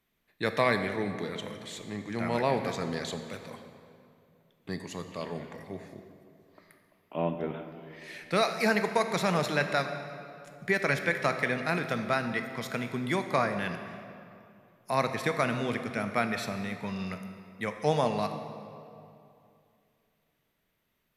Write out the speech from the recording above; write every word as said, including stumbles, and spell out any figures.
Ja taimi rumpujen soitossa. Niin kuin jumalauta se mies on peto. Niin kuin soittaa rumpuja. Huhhuh. On kyllä. Tuo ihan niin kuin pakko sanoa sille, että Pietarin Spektaakkeli on älytön bändi, koska niin kuin jokainen artisti, jokainen muusikko tämän bändissä on niin kuin jo omalla